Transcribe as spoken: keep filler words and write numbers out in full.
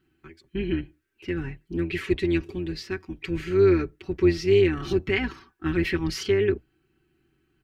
par exemple. Mmh. C'est vrai. Donc il faut tenir compte de ça quand on veut proposer un repère, un référentiel